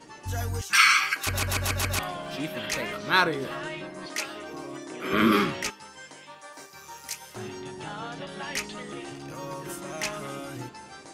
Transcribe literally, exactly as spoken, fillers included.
She finna take him out of here.